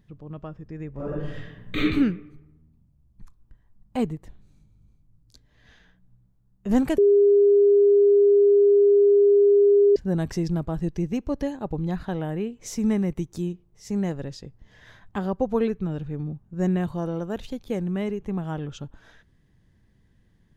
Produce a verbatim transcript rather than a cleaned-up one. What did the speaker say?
άνθρωπο να πάθει οτιδήποτε. Edit. Δεν κατ... Δεν αξίζει να πάθει οτιδήποτε από μια χαλαρή, συνενετική συνέβρεση. Αγαπώ πολύ την αδερφή μου. Δεν έχω άλλα αδέρφια και εν μέρει τη μεγάλωσα.